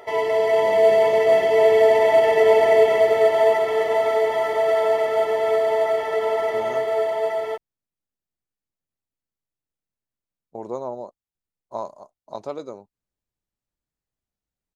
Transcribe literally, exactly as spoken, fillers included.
Oradan ama A- A- Antalya'da mı?